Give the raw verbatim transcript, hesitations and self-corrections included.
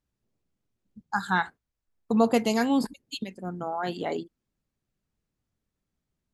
Ajá. Como que tengan un centímetro, no, ahí, ahí.